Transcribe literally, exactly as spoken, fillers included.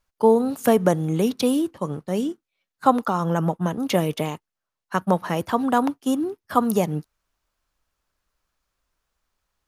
Cuốn phê bình lý trí thuần túy không còn là một mảnh rời rạc hoặc một hệ thống đóng kín không dành